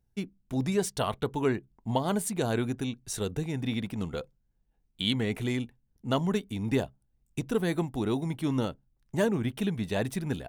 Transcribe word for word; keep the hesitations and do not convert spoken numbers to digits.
പുതിയ സ്റ്റാർട്ടപ്പുകൾ മാനസികാരോഗ്യത്തിൽ ശ്രദ്ധ കേന്ദ്രീകരിക്കുന്നുണ്ട്! ഈ മേഖലയിൽ നമ്മുടെ ഇന്ത്യ ഇത്ര വേഗം പുരോഗമിക്കുന്ന് ഞാൻ ഒരിക്കലും വിചാരിച്ചിരുന്നില്ല.